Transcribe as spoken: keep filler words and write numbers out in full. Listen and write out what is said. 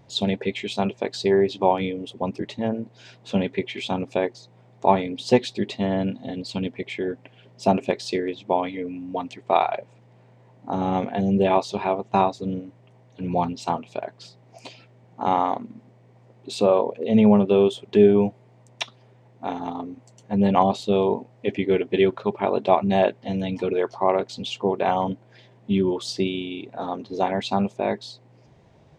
Sony Pictures Sound Effects Series Volumes one through ten, Sony Pictures Sound Effects Volumes six through ten, and Sony Pictures Sound Effects Series Volume one through five. Um, and then they also have a thousand and one sound effects. Um, so any one of those would do. Um, and then also, if you go to video copilot dot net and then go to their products and scroll down, you will see um, designer sound effects.